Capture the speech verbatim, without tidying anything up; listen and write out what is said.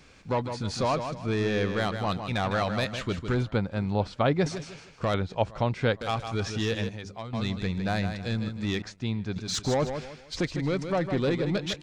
Robertson side for their round one N R L match with Brisbane and Las Vegas. Crichton's off contract after this year and has only been named in the extended squad. Sticking with rugby league, and Mitch